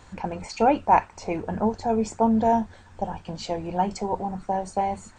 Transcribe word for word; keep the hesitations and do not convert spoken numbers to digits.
I'm coming straight back to an autoresponder that I can show you later what one of those is.